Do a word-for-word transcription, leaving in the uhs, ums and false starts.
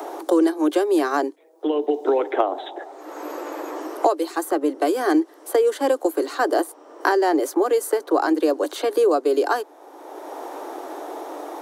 يطلقونه جميعاً. وبحسب البيان سيشارك في الحدث ألانيس موريسيت وأندريا بوتشيلي وبيلي آي